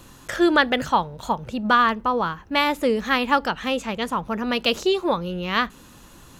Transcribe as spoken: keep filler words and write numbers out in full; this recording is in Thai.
คือมันเป็นของของที่บ้านป่ะวะแม่ซื้อให้เท่ากับให้ใช้กันสองคนทำไมแกขี้ห่วงอย่างเงี้ย